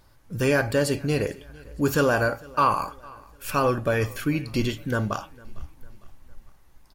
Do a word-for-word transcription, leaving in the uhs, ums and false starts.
They are designated with the letter R followed by a three-digit number.